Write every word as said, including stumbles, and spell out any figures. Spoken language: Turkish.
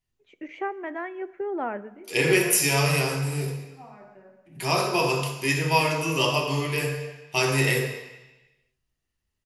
Hiç üşenmeden yapıyorlardı değil mi? Evet ya, yani Vardı. galiba vakitleri vardı daha böyle, hani